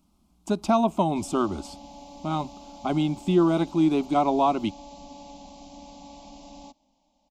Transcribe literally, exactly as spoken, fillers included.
It's a telephone service. Well, I mean, theoretically, they've got a lot of